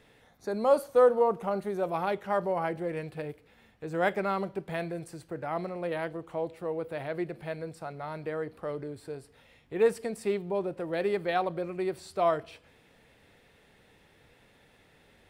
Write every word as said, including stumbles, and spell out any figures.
So in most third world countries have a high carbohydrate intake, as their economic dependence is predominantly agricultural with a heavy dependence on non-dairy produces. It is conceivable that the ready availability of starch